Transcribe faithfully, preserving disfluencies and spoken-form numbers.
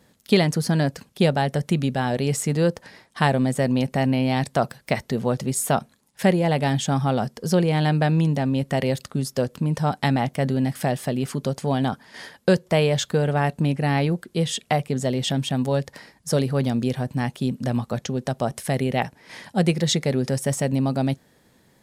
kilenc huszonöt kiabálta Tibi Bá a részidőt, háromezer méternél jártak, kettő volt vissza. Feri elegánsan haladt, Zoli ellenben minden méterért küzdött, mintha emelkedőnek felfelé futott volna. Öt teljes kör várt még rájuk, és elképzelésem sem volt, Zoli hogyan bírhatná ki, de makacsul tapadt Ferire. Addigra sikerült összeszedni magam egy